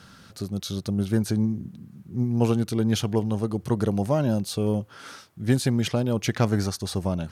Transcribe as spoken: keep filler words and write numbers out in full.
To znaczy, że tam jest więcej, może nie tyle nieszablonowego programowania, co więcej myślenia o ciekawych zastosowaniach.